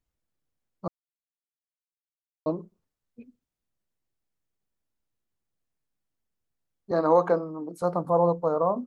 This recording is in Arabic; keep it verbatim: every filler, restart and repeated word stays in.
يعني هو كان ساعتها مفعل وضع الطيران.